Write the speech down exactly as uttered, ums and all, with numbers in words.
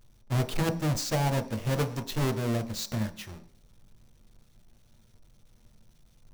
My captain sat at the head of the table like a statue.